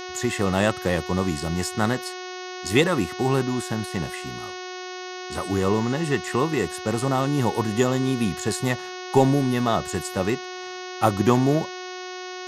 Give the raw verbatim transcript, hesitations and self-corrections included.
přišel na jatka jako nový zaměstnanec, zvědavých pohledů jsem si nevšímal. Zaujalo mne, že člověk z personálního oddělení ví přesně, komu mě má představit a kdo mu